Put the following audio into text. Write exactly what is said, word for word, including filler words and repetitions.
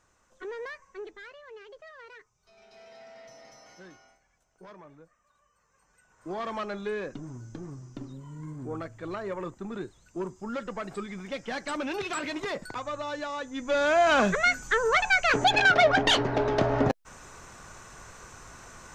அம்மா அங்க பாரு உன்னை அடிக்க வரான். ஏய் ஓரமா நில்லு. ஓரமா நில்லு. உனக்கெல்லாம் எவ்வளவு திமிரு. ஒரு புல்லட் பாட்டி சொல்லிக்கிட்டு இருக்கே கேட்காம நின்னுக்கிட்டா இருக்க நீ. அவதாயா இவ. அம்மா ஓடுமாக்கா சீக்கிரமா போய் முட்டு.